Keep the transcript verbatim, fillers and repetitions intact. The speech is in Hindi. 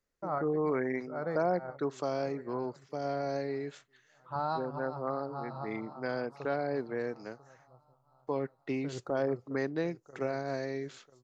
Going अरे back यार, to छोड़ो यार। five oh five हाँ when हाँ I'm हाँ हाँ on हाँ हाँ हाँ, midnight सुनो सुनो drive सुनो and a सुनो सुनो सुनो। बिल्कुल forty-five बिल्कुल minute बिल्कुल बिल्कुल। drive.